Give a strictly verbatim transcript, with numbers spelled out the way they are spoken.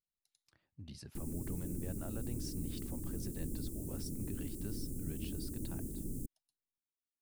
Diese Vermutungen werden allerdings nicht vom Präsident des Obersten Gerichtes, Riches, geteilt.